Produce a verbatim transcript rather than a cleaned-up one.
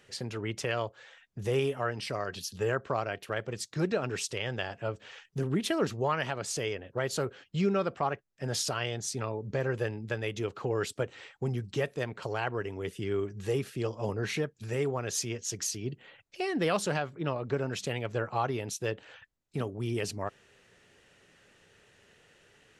into retail. They are in charge. It's their product, right? But it's good to understand that of the retailers want to have a say in it, right? So you know the product and the science, you know, better than than they do, of course. But when you get them collaborating with you, they feel ownership. They want to see it succeed, and they also have, you know, a good understanding of their audience that, you know, we as marketers